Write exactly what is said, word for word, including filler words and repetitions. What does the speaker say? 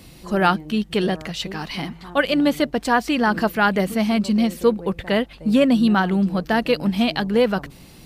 खुराक की किल्लत का शिकार हैं और इनमें से पचासी लाख अफराद ऐसे हैं जिन्हें सुबह उठकर ये नहीं मालूम होता कि उन्हें अगले वक्त